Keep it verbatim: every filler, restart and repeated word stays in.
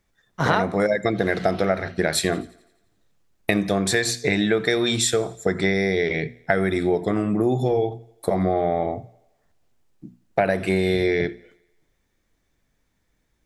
pero no Ajá. podía contener tanto la respiración. Entonces, él lo que hizo fue que averiguó con un brujo como para que